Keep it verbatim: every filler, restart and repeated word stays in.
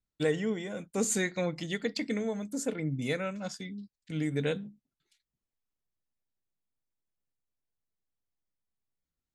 la lluvia. Entonces, como que yo caché que en un momento se rindieron, así, literal.